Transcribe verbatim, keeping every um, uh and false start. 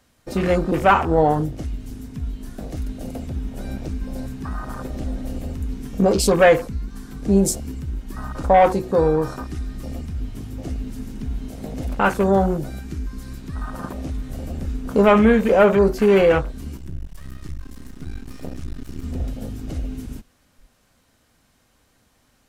to link with that one. Make sure that these particles, that's the one. If I move it over to here,